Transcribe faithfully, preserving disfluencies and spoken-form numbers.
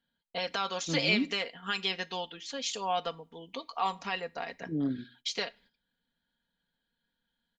E, daha Hı doğrusu hı. evde hangi evde doğduysa işte o adamı bulduk. Antalya'daydı. Hı. İşte